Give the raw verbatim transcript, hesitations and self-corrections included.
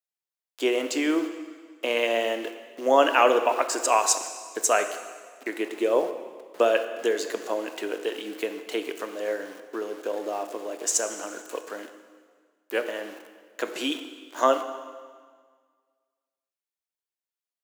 get into, and one, out of the box, it's awesome. It's like you're good to go, but there's a component to it that you can take it from there and really build off of like a seven hundred footprint. Yep. And compete, hunt,